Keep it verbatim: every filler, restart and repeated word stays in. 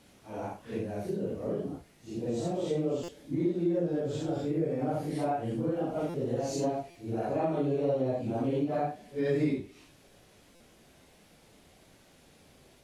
a la generación del problema. Si pensamos en los mil millones de personas que viven en África, en buena parte de Asia y la gran mayoría de Latinoamérica, es decir,